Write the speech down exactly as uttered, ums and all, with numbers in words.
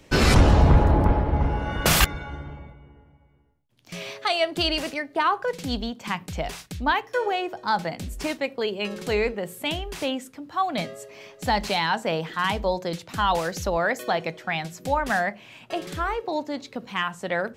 Hi, I'm Katie with your Galco T V Tech Tip. Microwave ovens typically include the same base components, such as a high voltage power source like a transformer, a high voltage capacitor,